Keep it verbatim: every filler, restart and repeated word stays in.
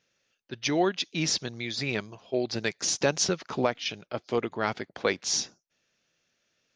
The George Eastman Museum holds an extensive collection of photographic plates.